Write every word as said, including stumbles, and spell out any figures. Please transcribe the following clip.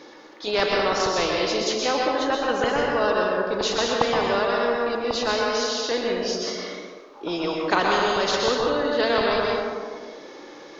que é para o nosso bem. A gente quer o que nos dá prazer agora, o que nos faz bem agora é o que nos faz feliz. E o caminho mais curto, geralmente,